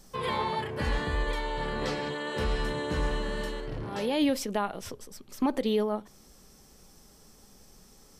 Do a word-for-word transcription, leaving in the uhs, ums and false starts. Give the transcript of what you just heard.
Я ее всегда смотрела.